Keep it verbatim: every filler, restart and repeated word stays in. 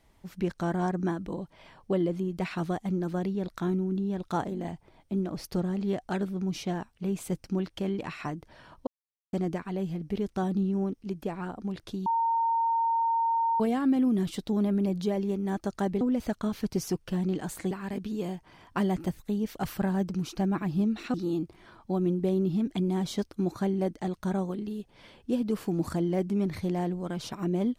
بقرار مابو، والذي دحض النظرية القانونية القائلة أن أستراليا أرض مشاع ليست ملكا لأحد، واستند عليها البريطانيون لادعاء ملكية. ويعمل ناشطون من الجالية الناطقة بحول ثقافة السكان الأصلي العربية على تثقيف أفراد مجتمعهم حولين، ومن بينهم الناشط مخلد القرغلي. يهدف مخلد من خلال ورش عمل